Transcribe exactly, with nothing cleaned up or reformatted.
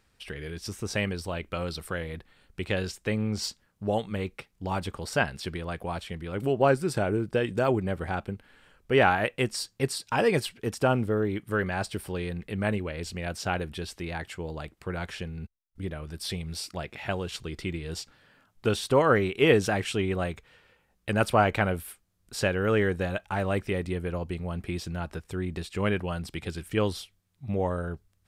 frustrated. It's just the same as like Beau is Afraid, because things won't make logical sense. You'll be like watching and be like, well, why is this happening? That, that would never happen. But yeah, it's, it's, I think it's, it's done very, very masterfully in, in many ways. I mean, outside of just the actual like production, you know, that seems like hellishly tedious. The story is actually like, and that's why I kind of said earlier that I like the idea of it all being one piece and not the three disjointed ones, because it feels more